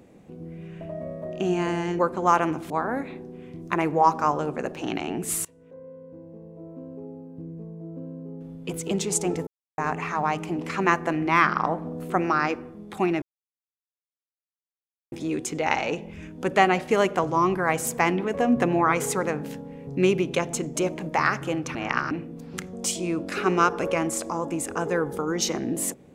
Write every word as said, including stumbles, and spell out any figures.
and work a lot on the floor, and I walk all over the paintings. It's interesting to think about how I can come at them now from my point of view today, but then I feel like the longer I spend with them, the more I sort of maybe get to dip back in time to come up against all these other versions.